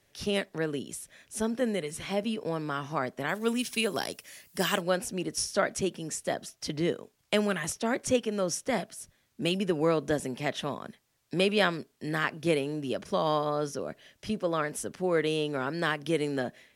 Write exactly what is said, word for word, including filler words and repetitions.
can't release, something that is heavy on my heart that I really feel like God wants me to start taking steps to do. And when I start taking those steps, maybe the world doesn't catch on. Maybe I'm not getting the applause, or people aren't supporting, or I'm not getting the